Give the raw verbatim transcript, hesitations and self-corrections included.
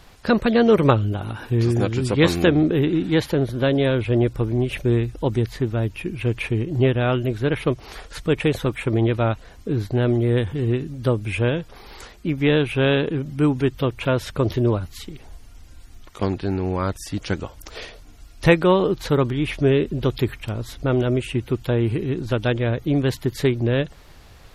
Kampania normalna. To znaczy, co jestem, pan... jestem zdania, że nie powinniśmy obiecywać rzeczy nierealnych. Zresztą społeczeństwo Krzemieniewa zna mnie dobrze i wie, że byłby to czas kontynuacji. Kontynuacji czego? Tego, co robiliśmy dotychczas. Mam na myśli tutaj zadania inwestycyjne,